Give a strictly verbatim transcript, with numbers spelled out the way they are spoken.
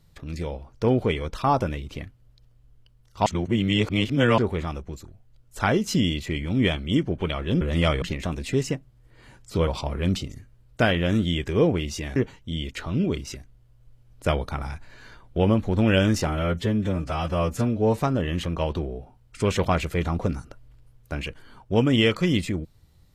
成就都会有他的那一天。好，未弥很社会上的不足，才气却永远弥补不了人人要有品上的缺陷。做有好人品，待人以德为先，以诚为先。在我看来，我们普通人想要真正达到曾国藩的人生高度，说实话是非常困难的。但是我们也可以去